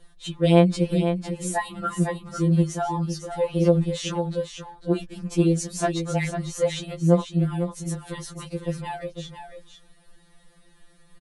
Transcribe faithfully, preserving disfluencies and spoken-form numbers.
She ran to him to the same moment, was in his arms with her head on his shoulder, weeping tears of such gladness as she had not known since the first week of her marriage.